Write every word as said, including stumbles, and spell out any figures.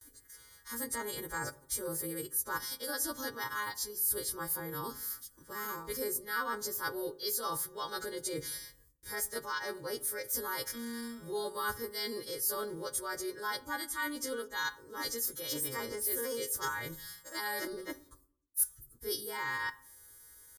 haven't done it in about two or three weeks, but it got to a point where I actually switched my phone off. Wow. Because now I'm just like, well, it's off. What am I going to do? Press the button, wait for it to like mm. warm up, and then it's on. What do I do? Like, by the time you do all of that, like, just forget it. Just kind of just, it's fine. Um, but yeah,